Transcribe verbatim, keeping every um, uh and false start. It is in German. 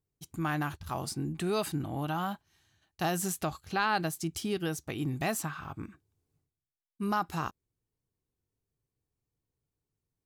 nicht mal nach draußen dürfen, oder? Da ist es doch klar, dass die Tiere es bei ihnen besser haben. Mappa.